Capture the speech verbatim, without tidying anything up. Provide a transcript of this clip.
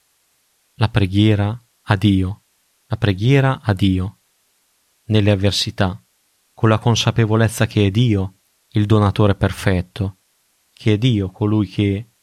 La preghiera a Dio, la preghiera a Dio, nelle avversità, con la consapevolezza che è Dio il donatore perfetto, che è Dio colui che